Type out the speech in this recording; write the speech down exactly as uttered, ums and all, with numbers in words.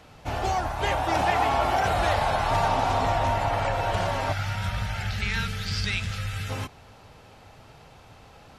four fifty, baby, perfect! Cam Zink.